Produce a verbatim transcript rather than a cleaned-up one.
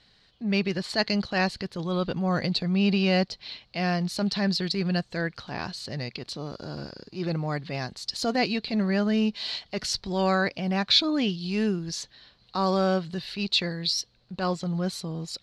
Maybe the second class gets a little bit more intermediate, and sometimes there's even a third class and it gets a, a, even more advanced, so that you can really explore and actually use all of the features, bells and whistles